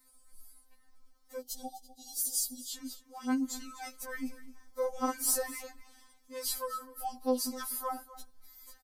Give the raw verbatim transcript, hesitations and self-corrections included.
The toll is the switches one, two, and three. The one setting is for vocals in the front.